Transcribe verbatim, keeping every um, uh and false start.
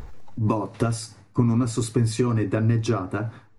Bottas, con una sospensione danneggiata,